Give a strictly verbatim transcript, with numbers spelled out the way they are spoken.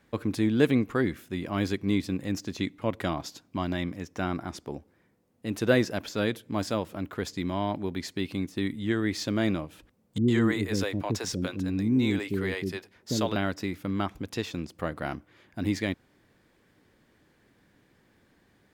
Welcome to Living Proof, the Isaac Newton Institute podcast. My name is Dan Aspel. In today's episode, myself and Christy Marr will be speaking to Yuri Semenov. Yuri is a participant in the newly created Solidarity for Mathematicians program, and he's going